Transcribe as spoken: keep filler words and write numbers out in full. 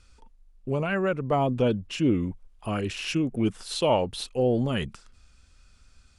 When I read about that Jew, I shook with sobs all night.